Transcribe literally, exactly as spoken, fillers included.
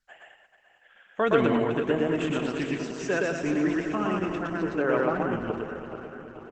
Furthermore, the definition of student success is being refined in terms of their alignment with